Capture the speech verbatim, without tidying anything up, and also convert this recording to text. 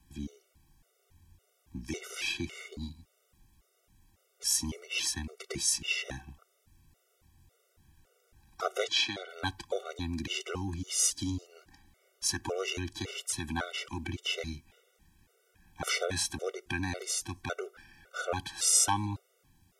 Ví, vy všichni, s nimiž jsem kdysi šel. A večer nad ohněm, když dlouhý stín se položil těžce v náš obličej a v šelest vody plné listopadu chlad sam